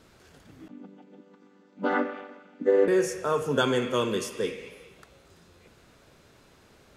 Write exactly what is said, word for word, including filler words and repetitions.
There is a fundamental mistake.